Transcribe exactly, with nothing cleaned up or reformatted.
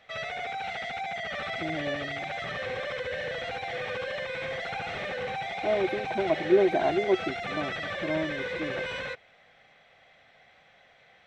어, 좀 그런 것 같아. 물론 이제 아닌 것도 있지만 그런 느낌 같아.